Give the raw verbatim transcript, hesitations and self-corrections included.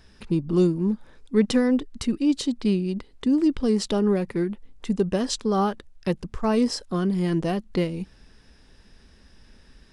Bloom returned to each deed duly placed on record to the best lot at the price on hand that day.